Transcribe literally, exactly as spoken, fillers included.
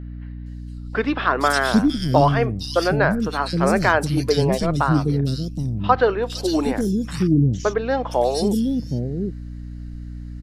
คือที่ผ่านมาต่อให้ตอนนั้นน่ะสถานการณ์ทีมเป็นยังไงก็ตามเนี่ยพอเจอลิเวอร์พูลเนี่ยมันเป็นเรื่องของ